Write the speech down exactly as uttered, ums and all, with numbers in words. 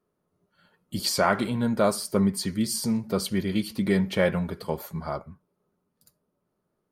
Ich sage Ihnen das, damit Sie wissen, dass wir die richtige Entscheidung getroffen haben.